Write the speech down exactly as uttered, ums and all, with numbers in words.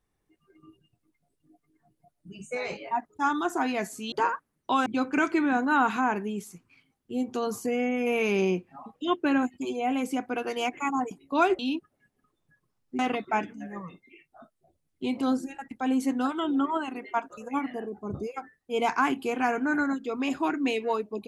Dice, la chama sabía cita o yo creo que me van a bajar, dice. Y entonces, no, pero es que ella le decía, pero tenía cara de escolta y de repartidor. Y entonces la tipa le dice, no, no, no, de repartidor, de repartidor. Y era, ay, qué raro, no, no, no, yo mejor me voy, porque